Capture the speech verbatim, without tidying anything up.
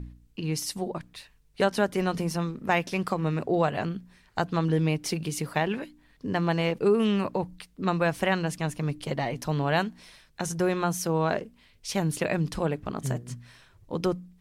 är ju svårt. Jag tror att det är någonting som verkligen kommer med åren. Att man blir mer trygg i sig själv. När man är ung och man börjar förändras ganska mycket där i tonåren. Alltså då är man så känslig och ömtålig på något mm. sätt. Och då